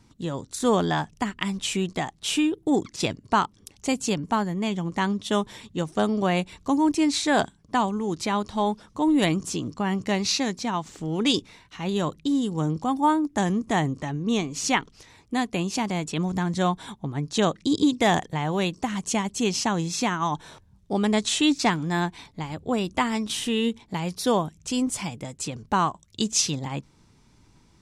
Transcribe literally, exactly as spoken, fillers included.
有做了大安区的区务简报，在简报的内容当中有分为公共建设、道路交通、公园景观跟社教福利，还有艺文观光等等的面向。那等一下的节目当中，我们就一一的来为大家介绍一下哦。我们的区长呢，来为大安区来做精彩的简报，一起来